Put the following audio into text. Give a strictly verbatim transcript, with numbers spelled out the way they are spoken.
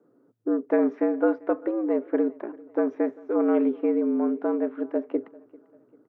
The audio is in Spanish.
Entonces dos toppings de fruta. Entonces uno elige de un montón de frutas que...